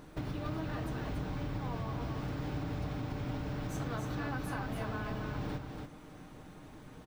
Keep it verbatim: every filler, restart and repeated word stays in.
คิดว่ามันอาจจะอาจจะไม่พอสำหรับค่ารักษาพยาบาล